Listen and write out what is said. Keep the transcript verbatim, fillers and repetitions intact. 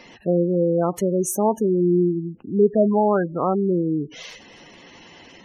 euh, intéressantes, et notamment un de mes